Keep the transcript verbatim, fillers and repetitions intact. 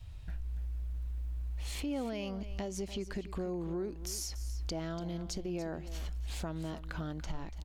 feeling as if you could grow roots down into the earth from that contact.